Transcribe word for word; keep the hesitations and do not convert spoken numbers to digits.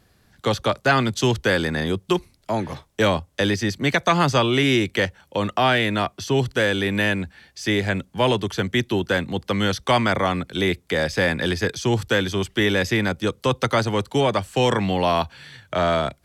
koska tämä on nyt suhteellinen juttu. Onko? Joo, eli siis mikä tahansa liike on aina suhteellinen siihen valotuksen pituuteen, mutta myös kameran liikkeeseen. Eli se suhteellisuus piilee siinä, että jo, totta kai sä voit kuvata formulaa ää,